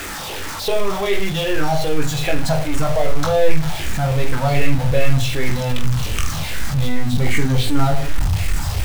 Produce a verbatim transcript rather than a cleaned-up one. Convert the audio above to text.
So the way he did it also is just kind of tuck these up out of the way, kind of make a right angle bend straight in, and make sure they're snug.